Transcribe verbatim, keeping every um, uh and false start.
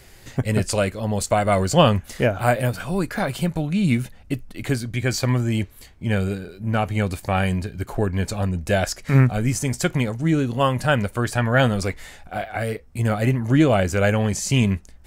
and it's like almost five hours long. Yeah. I, and I was like, holy crap, I can't believe it, because because some of the, you know, the not being able to find the coordinates on the desk, mm-hmm. uh, these things took me a really long time the first time around. I was like, I, I, you know, I didn't realize that I'd only seen